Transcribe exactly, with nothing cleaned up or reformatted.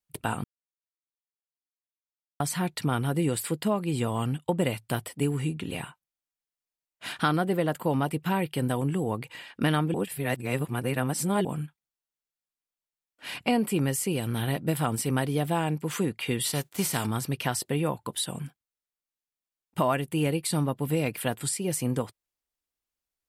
ett barn. Hartman hade just fått tag i Jan och berättat det ohyggliga. Han hade velat komma till parken där hon låg, men han blev för att gav Madeira med snallon. En timme senare befann sig Maria Wern på sjukhuset tillsammans med Kasper Jakobsson. Paret Eriksson var på väg för att få se sin dotter.